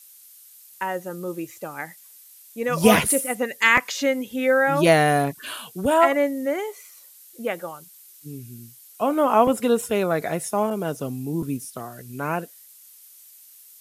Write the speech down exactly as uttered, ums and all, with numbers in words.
as a movie star, you know, yes. or just as an action hero. Yeah. Well, and in this, yeah, go on. Mm-hmm. Oh no, I was gonna say like I saw him as a movie star, not